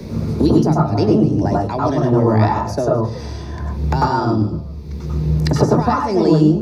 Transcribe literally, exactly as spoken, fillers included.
We can talk about anything. Like, I want to know where we're at. So, um, surprisingly,